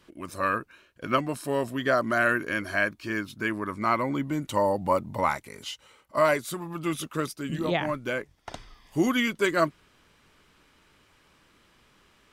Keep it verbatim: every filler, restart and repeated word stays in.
with her. And number four, if we got married and had kids, they would have not only been tall, but blackish. All right, super producer Krista, you yeah. up on deck. Who do you think I'm